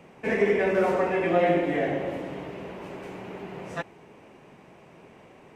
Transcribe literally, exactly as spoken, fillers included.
Category के अंदर अपन ने डिवाइड किया है।